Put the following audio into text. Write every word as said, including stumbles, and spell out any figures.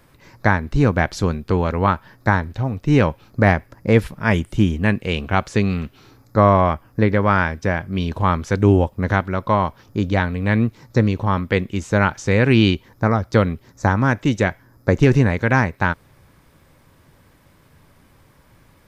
การเที่ยวแบบส่วนตัวหรือว่าการท่องเที่ยวแบบ เอฟ ไอ ที นั่นเองครับซึ่งก็เรียกได้ว่าจะมีความสะดวกนะครับแล้วก็อีกอย่างหนึ่งนั้นจะมีความเป็นอิสระเสรีตลอดจนสามารถที่จะไปเที่ยวที่ไหนก็ได้ตาม